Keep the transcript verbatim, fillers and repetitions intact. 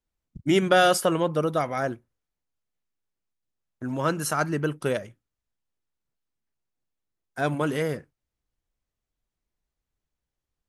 مين بقى يا اسطى اللي مضى رضا عبد العال؟ المهندس عدلي بالقيعي. امال ايه؟